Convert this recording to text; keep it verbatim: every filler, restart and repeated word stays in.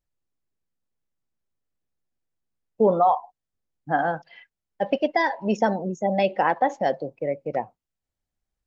kuno. Heeh. Tapi kita bisa bisa naik ke atas nggak tuh kira-kira?